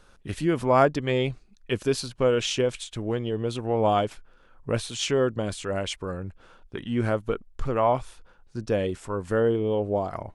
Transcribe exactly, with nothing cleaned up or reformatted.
If you have lied to me, if this is but a shift to win your miserable life, rest assured, Master Ashburn, that you have but put off the day for a very little while.